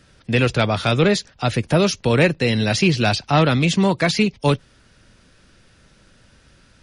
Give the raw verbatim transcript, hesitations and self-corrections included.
de los trabajadores afectados por ERTE en las islas. Ahora mismo casi